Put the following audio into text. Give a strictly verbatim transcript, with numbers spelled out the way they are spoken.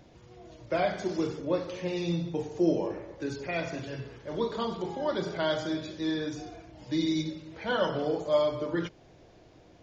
back to with what came before this passage. And, and what comes before this passage is the parable of the rich